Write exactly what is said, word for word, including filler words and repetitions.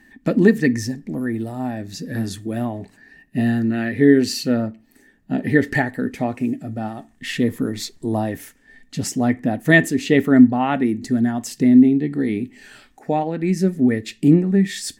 but lived exemplary lives as well. And uh, here's uh, uh, here's Packer talking about Schaeffer's life just like that. Francis Schaeffer embodied to an outstanding degree qualities of which English